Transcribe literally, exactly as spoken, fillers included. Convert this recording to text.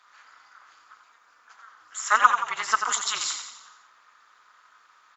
Салют, перезапустись.